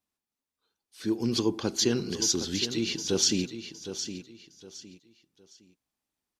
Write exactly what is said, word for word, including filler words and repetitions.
Für unsere Patienten ist es wichtig, dass sie